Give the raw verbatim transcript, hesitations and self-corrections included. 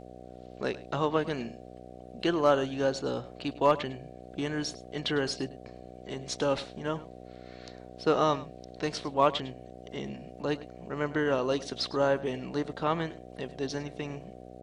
Like, I hope I can get a lot of you guys to keep watching, be inter interested in stuff, you know? So, um, thanks for watching, and like, remember, uh, like, subscribe, and leave a comment if there's anything